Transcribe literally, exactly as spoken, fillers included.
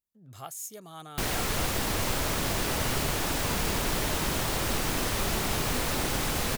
भास्यमानायाः